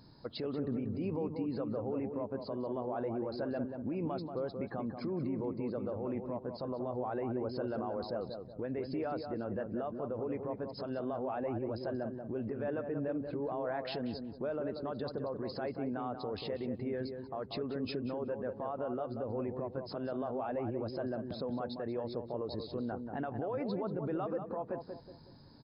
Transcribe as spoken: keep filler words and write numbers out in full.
For children to be devotees of the Holy Prophet sallallahu alaihi wasallam, we must first become true devotees of the Holy Prophet sallallahu alaihi wasallam ourselves. When they see us, you know, that love for the Holy Prophet sallallahu alaihi wasallam will develop in them through our actions. Well, and it's not just about reciting naats or shedding tears. Our children should know that their father loves the Holy Prophet sallallahu alaihi wasallam so much that he also follows his sunnah and avoids what the beloved Prophet